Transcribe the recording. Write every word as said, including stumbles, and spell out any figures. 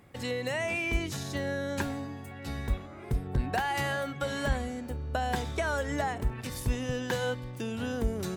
And I am blinded by your light. You fill up the room.